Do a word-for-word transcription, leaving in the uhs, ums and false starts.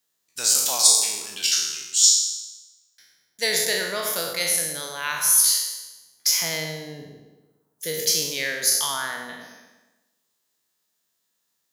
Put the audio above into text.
does the fossil fuel industry use? There's been a real focus in the last ten, fifteen years on